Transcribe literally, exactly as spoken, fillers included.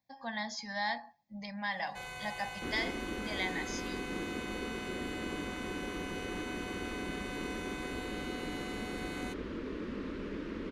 con la ciudad de Malabo, la capital de la nación.